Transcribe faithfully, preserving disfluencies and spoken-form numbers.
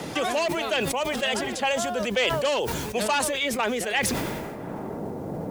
For Britain, for Britain actually challenge you to debate. Go. Mufasa Islam is an ex